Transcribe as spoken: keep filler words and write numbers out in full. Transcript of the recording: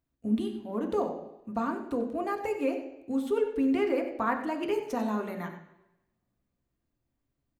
ᱩᱱᱤ ᱦᱚᱲ ᱫᱚ ᱵᱟᱝ ᱛᱳᱯᱳᱱ ᱟᱛᱮᱜᱮ ᱩᱥᱩᱞ ᱯᱤᱸᱰᱟᱹ ᱨᱮ ᱯᱟᱴ ᱞᱟᱹᱜᱤᱫ ᱮ ᱪᱟᱞᱟᱣ ᱞᱮᱱᱟ ᱾